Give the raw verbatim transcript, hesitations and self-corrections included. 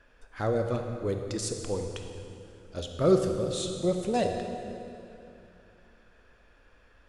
However, we're disappointed, as both of us were fled.